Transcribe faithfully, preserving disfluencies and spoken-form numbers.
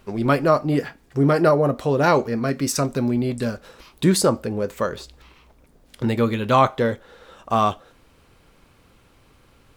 We might not need, we might not want to pull it out. It might be something we need to do something with first. And they go get a doctor. Uh,